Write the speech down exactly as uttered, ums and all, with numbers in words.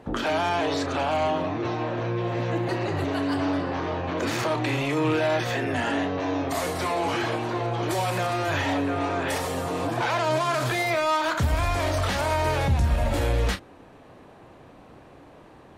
Clouds, cloud. The fuck are you laughing at? I don't wanna. I don't wanna be your clouds, cloud.